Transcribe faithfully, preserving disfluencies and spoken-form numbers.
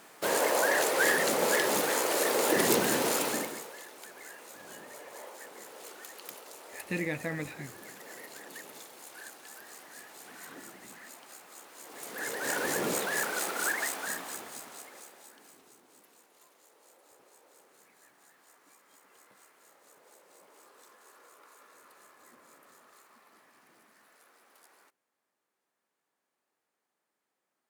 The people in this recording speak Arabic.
ترجع تعمل حاجة.